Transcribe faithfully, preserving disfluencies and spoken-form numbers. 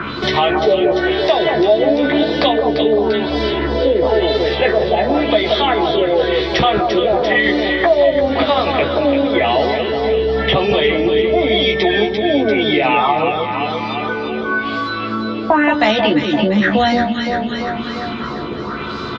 长江到黄高沟，那个黄北汉子唱出了支高亢的歌谣，成为一种信仰。花百里红川。